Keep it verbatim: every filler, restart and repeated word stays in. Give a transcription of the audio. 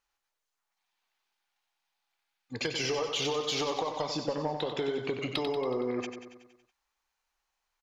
Ok, tu joues, à- tu joues, à- tu joues à quoi principalement? Toi, t'es, t'es plutôt. euh,